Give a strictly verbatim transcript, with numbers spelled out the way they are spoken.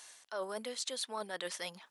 Oh, and there's just one other thing.